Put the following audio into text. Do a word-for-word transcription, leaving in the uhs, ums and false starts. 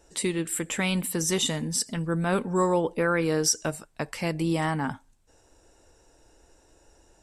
instituted for trained physicians in remote rural areas of Acadiana.